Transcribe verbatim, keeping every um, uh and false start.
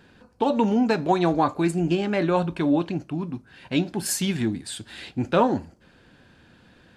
Todo mundo é bom em alguma coisa, ninguém é melhor do que o outro em tudo. É impossível isso. Então,